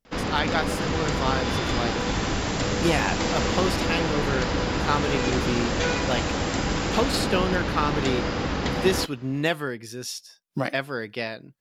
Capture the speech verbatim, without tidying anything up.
I got similar vibes of like, yeah, a post-Hangover comedy movie, like post-stoner comedy. This would never exist right. ever again.